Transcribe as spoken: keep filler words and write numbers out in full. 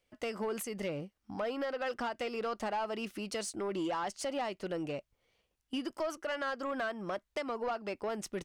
ಖಾತೆಗೆ ಹೋಲಿಸಿದ್ರೆ ಮೈನರ್ಗಳ ಖಾತೆಲಿರೋ ಥರಾವರಿ ಫೀಚರ್ಸ್ ನೋಡಿ ಆಶ್ಚರ್ಯ ಆಯ್ತು ನಂಗೆ. ಇದಕ್ಕೋಸ್ಕರನಾದ್ರೂ ನಾನ್ ಮತ್ತೆ ಮಗುವಾಗ್ಬೇಕು ಅನ್ಸ್ಬಿಡ್ತು.